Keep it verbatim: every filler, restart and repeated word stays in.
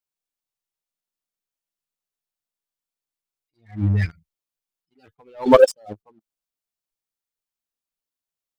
يعني ده دي الأرقام اللي أول مرة أسمع الأرقام دي.